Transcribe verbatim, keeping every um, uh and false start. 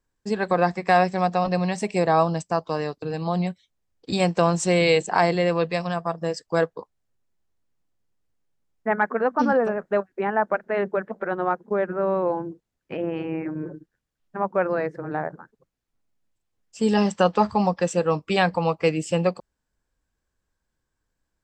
Si recordás que cada vez que él mataba a un demonio se quebraba una estatua de otro demonio y entonces a él le devolvían una parte de su cuerpo. sea, me acuerdo cuando le de- devolvían la parte del cuerpo, pero no me acuerdo, eh, no me acuerdo de eso, la verdad. Sí, las estatuas como que se rompían, como que diciendo